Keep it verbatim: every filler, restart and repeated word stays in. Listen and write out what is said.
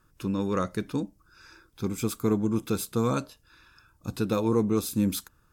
tú novú raketu, ktorú čoskoro budú testovať, a teda urobil s ním